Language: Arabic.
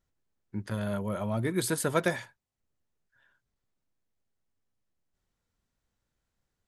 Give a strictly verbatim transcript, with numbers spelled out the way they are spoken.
انت و- ما جرجس لسه فاتح؟